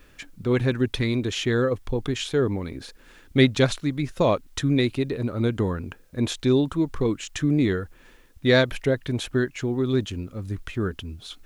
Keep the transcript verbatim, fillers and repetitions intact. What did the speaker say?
though it had retained a share of popish ceremonies, may justly be thought too naked and unadorned, and still to approach too near the abstract and spiritual religion of the Puritans.